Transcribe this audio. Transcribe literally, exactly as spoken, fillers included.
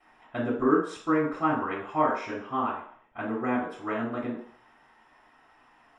And the birds sprang clamoring harsh and high, and the rabbits ran like an